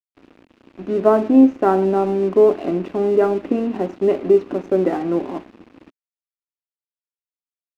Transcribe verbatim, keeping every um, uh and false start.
Devagi Sanmugam and Chow Yian Ping has met this person that I know of